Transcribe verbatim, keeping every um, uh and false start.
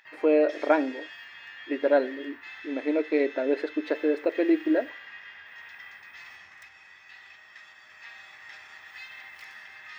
fue Rango, literal. Imagino que tal vez escuchaste de esta película.